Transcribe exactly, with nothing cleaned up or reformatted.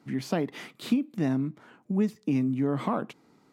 of your sight. Keep them within your heart.